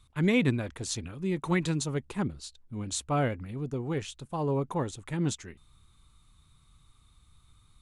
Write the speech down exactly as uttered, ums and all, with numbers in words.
I made in that casino the acquaintance of a chemist who inspired me with the wish to follow a course of chemistry.